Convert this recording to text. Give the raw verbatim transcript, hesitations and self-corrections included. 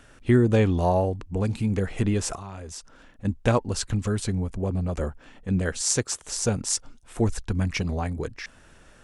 Here they lolled, blinking their hideous eyes, and doubtless conversing with one another in their sixth sense, fourth dimension language.